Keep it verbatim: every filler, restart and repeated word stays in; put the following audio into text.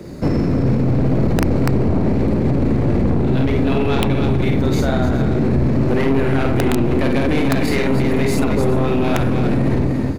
Lamig na umaga lang dito sa trainer natin. Kagabi nag-zero degrees na po ang uh,